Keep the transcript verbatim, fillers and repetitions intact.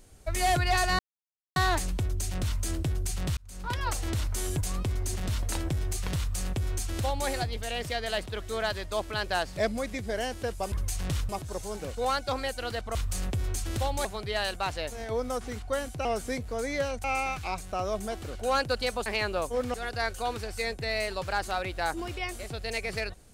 Vieni, Briana! ¿Cómo es la diferencia de la estructura de dos plantas? Es muy diferente, más profundo. ¿Cuántos metros de profundidad? ¿Cómo es la profundidad del base? De unos cincuenta o cinco días hasta dos metros. ¿Cuánto tiempo está haciendo? Uno. Jonathan, ¿cómo se siente los brazos ahorita? Muy bien. Eso tiene que ser